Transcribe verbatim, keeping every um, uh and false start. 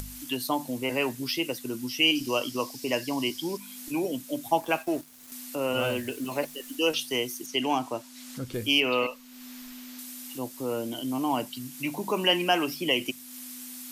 de sang qu'on verrait au boucher, parce que le boucher, il doit, il doit couper la viande et tout. Nous, on, on prend que la peau. Euh, ouais. le, le reste de la bidoche, c'est, c'est, c'est loin, quoi. Okay. Et euh, donc, euh, non, non. Et puis, du coup, comme l'animal aussi, il a été